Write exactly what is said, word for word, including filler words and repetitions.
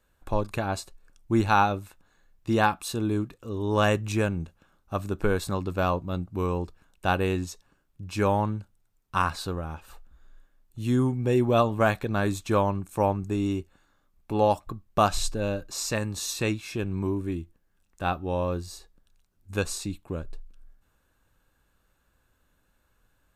podcast, we have the absolute legend of the personal development world, that is John Assaraf. You may well recognize John from the blockbuster sensation movie that was The Secret.